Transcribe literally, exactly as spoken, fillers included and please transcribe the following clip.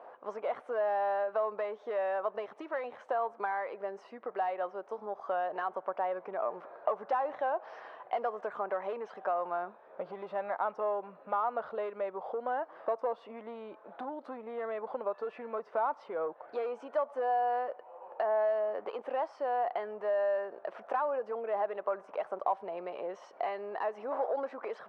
was ik echt uh, wel een beetje wat negatiever ingesteld. Maar ik ben super blij dat we toch nog uh, een aantal partijen hebben kunnen overtuigen. En dat het er gewoon doorheen is gekomen. Want jullie zijn er een aantal maanden geleden mee begonnen. Wat was jullie doel toen jullie ermee begonnen? Wat was jullie motivatie ook? Ja, je ziet dat uh, uh, de interesse en de vertrouwen dat jongeren hebben in de politiek echt aan het afnemen is. En uit heel veel onderzoeken is